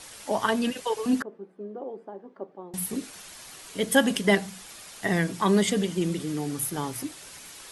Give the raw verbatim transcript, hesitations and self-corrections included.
O annemin babamın kafasında o sayfa kapansın. E tabii ki de e, anlaşabildiğim birinin olması lazım.